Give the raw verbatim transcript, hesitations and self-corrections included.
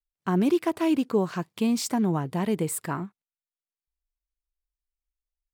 アメリカ大陸を発見したのは誰ですか？